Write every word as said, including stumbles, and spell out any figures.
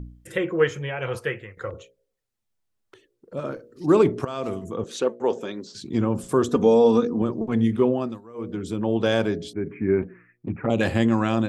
takeaways from the Idaho State game, Coach? Uh, really proud of of several things. You know, first of all, when, when you go on the road, there's an old adage that you you try to hang around